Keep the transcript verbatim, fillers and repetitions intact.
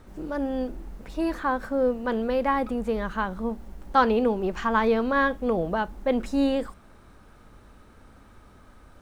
มันพี่คะคือมันไม่ได้จริงๆอะค่ะคือตอนนี้หนูมีภาระเยอะมากหนูแบบเป็นพี่